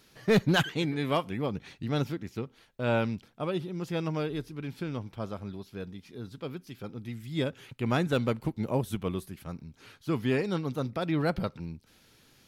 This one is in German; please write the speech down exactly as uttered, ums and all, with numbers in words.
Nein, überhaupt nicht, überhaupt nicht. Ich meine das wirklich so. Ähm, aber ich muss ja nochmal jetzt über den Film noch ein paar Sachen loswerden, die ich äh, super witzig fand und die wir gemeinsam beim Gucken auch super lustig fanden. So, wir erinnern uns an Buddy Rapperton.